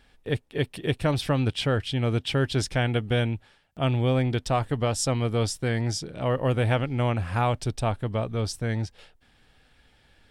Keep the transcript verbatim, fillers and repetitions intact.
it, it, it comes from the church. You know, the church has kind of been unwilling to talk about some of those things, or, or they haven't known how to talk about those things.